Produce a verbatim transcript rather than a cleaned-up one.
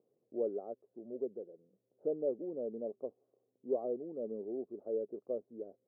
والعكس مجددا. فالناجون من القصف يعانون من ظروف الحياة القاسية